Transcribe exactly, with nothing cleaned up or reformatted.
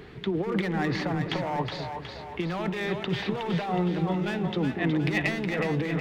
to organize some talks in order to slow down the momentum and anger of the